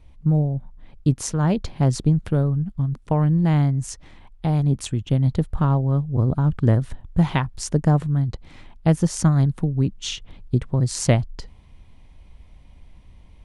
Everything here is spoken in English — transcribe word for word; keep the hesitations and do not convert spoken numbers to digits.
More, its light has been thrown on foreign lands, and its regenerative power will outlive, perhaps, the government as a sign for which it was set.